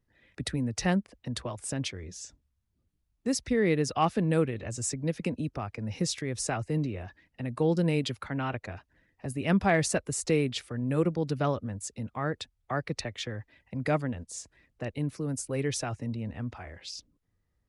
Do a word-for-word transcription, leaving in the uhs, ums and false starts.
between the tenth and twelfth centuries. This period is often noted as a significant epoch in the history of South India and a golden age of Karnataka, as the empire set the stage for notable developments in art, architecture, and governance that influenced later South Indian empires.